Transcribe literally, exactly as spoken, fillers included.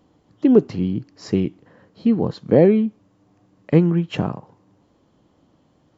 Timothy said he was very angry child